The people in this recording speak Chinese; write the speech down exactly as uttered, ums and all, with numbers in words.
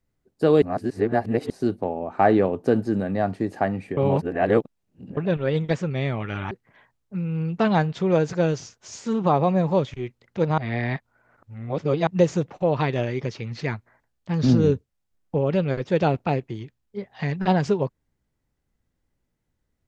这位是谁？是否还有政治能量去参选？我我认为应该是没有了啦。嗯，当然除了这个司法方面，或许对他，嗯，我有类似迫害的一个倾向，但是我认为最大的败笔，哎，当然是我